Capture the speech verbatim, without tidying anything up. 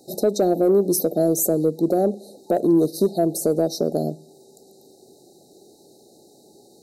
تا جوانی بیست و پنج ساله بودم با این یکی همصدا شدم.